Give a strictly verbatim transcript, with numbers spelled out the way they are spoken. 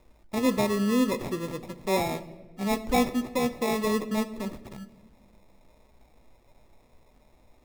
Everybody knew that she was a Teferi, and at present therefore raised no question.